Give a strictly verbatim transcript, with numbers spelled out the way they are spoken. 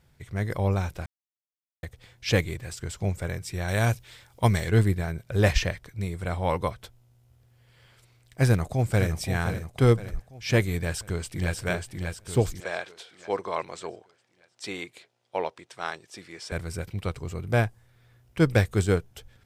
meg a látás segédeszköz konferenciáját, amely röviden LESEK névre hallgat. Ezen a konferencián Ezen a konferencián több segédeszközt, illetve, illetve szoftvert forgalmazó cég, alapítvány, civil szervezet mutatkozott be, többek között